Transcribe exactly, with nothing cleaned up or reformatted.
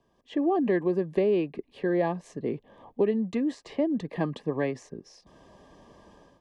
She wondered with a vague curiosity what induced him to come to the races.